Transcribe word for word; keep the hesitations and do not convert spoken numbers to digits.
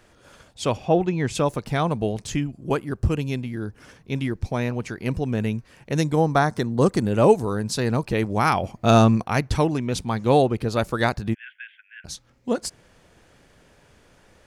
So holding yourself accountable to what you're putting into your into your plan, what you're implementing, and then going back and looking it over and saying, okay, wow, um, I totally missed my goal because I forgot to do this, this, and this. Let's